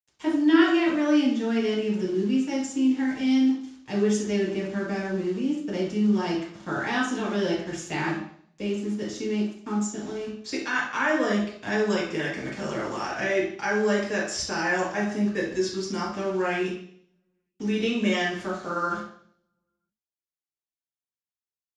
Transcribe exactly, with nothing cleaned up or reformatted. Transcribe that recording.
Have not yet really enjoyed any of the movies I've seen her in. I wish that they would give her better movies, but I do like her. I also don't really like her sad faces that she makes constantly. See, I, I like I like Danica McKellar a lot. I, I like that style. I think that this was not the right leading man for her.